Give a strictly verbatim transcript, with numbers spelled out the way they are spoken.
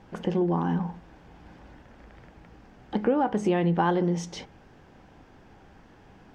next little while. I grew up as the only violinist